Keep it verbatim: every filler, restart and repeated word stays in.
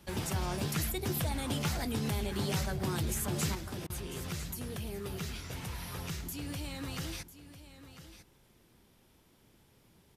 Darling, twisted insanity, all on humanity. All I want is some tranquility. Do you hear me? Do you hear me?